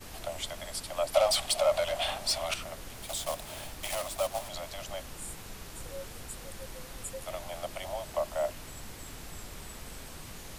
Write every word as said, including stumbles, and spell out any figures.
в том числе тридцать иностранцев, пострадали свыше пятисот. Еще раз напомню, задержанные напрямую пока